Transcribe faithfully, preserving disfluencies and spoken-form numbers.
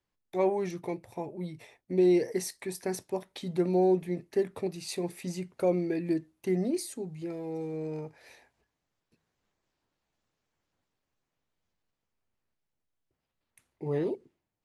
Ah oui, je comprends, oui. Mais est-ce que c'est un sport qui demande une telle condition physique comme le tennis ou bien... Oui.